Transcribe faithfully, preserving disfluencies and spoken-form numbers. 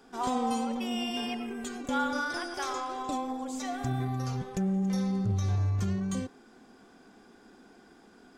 Hò đêm có cầu sương.